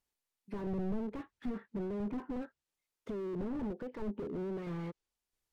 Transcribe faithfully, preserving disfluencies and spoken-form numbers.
và mình nên cắt ha, mình nên cắt nó. Thì đó là một cái câu chuyện mà